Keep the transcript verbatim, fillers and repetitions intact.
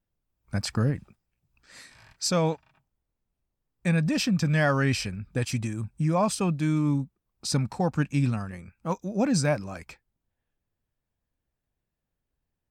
That's great. So, in addition to narration that you do, you also do some corporate e-learning. What is that like?